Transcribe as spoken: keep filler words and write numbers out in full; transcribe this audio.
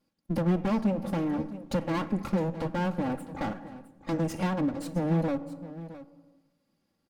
The rebuilding plan did not include the wildlife part, and these animals were relocated.